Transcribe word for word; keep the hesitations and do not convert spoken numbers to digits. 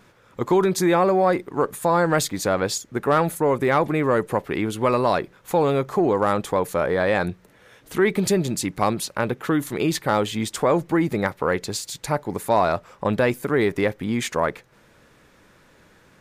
According to the Isle of Wight Fire and Rescue Service, the ground floor of the Albany Road property was well alight, following a call around twelve thirty a m. Three contingency pumps and a crew from East Cowes used twelve breathing apparatus to tackle the fire on day three of the F B U strike.